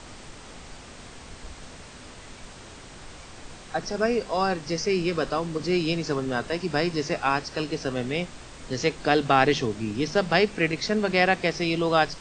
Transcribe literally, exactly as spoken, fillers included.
अच्छा भाई, और जैसे ये बताओ, मुझे ये नहीं समझ में आता है कि भाई जैसे आजकल के समय में जैसे कल बारिश होगी, ये सब भाई प्रिडिक्शन वगैरह कैसे ये लोग आज